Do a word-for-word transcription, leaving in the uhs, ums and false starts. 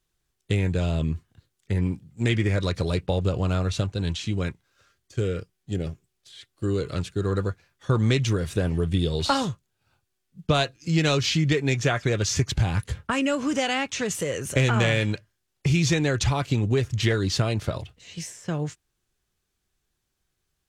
and um, and maybe they had like a light bulb that went out or something, and she went to, you know, screw it, unscrew it or whatever. Her midriff then reveals. Oh. But, you know, she didn't exactly have a six pack. I know who that actress is. And oh. then he's in there talking with Jerry Seinfeld. She's so